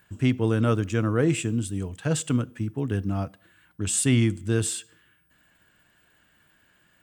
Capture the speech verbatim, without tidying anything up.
People in other generations, the Old Testament people, did not receive this